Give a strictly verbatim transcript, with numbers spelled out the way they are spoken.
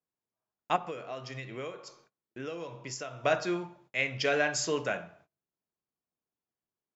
Upper Aljunied Road, Lorong Pisang Batu and Jalan Sultan.